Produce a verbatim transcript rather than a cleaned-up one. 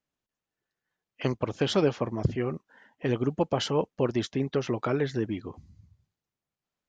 En proceso de formación, el grupo pasó por distintos locales de Vigo.